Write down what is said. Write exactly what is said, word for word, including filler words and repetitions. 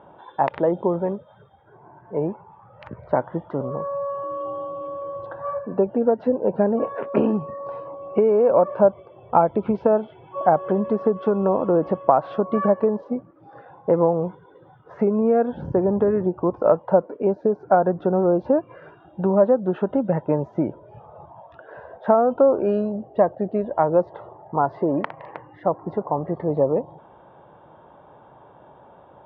Apply করবেন এই চাকরির জন্য। দেখতেই পাচ্ছেন এখানে এ অর্থাৎ আর্টিফিশার অ্যাপ্রেন্টিসের জন্য রয়েছে পাঁচশোটি ভ্যাকেন্সি এবং সিনিয়র সেকেন্ডারি রিক্রুটস অর্থাৎ এস এস আর এর জন্য রয়েছে দু হাজার দুশোটি ভ্যাকেন্সি। সাধারণত এই চাকরিটির আগস্ট মাসেই সব কিছু কমপ্লিট হয়ে যাবে।